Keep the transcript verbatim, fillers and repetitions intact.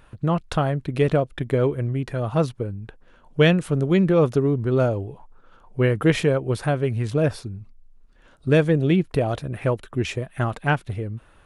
but not time to get up to go and meet her husband, when from the window of the room below, where Grisha was having his lesson, Levin leaped out and helped Grisha out after him,